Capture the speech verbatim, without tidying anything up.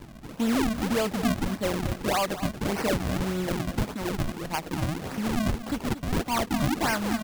we need to be able to do something to all the people who say we need and especially if you have to do. Because sometimes